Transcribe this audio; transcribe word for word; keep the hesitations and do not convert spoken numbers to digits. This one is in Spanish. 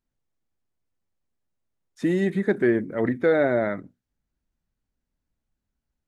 Sí, fíjate, ahorita